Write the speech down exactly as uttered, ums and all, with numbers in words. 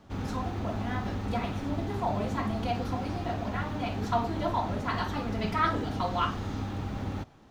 เขาเป็นหัวหน้าแบบใหญ่คือเป็นเจ้าของบริษัทในแกคือเขาไม่ใช่แบบหัวหน้าคนใหญ่คือเขาคือเจ้าของบริษัทแล้วใครมันจะไปกล้าหือกับเขาวะ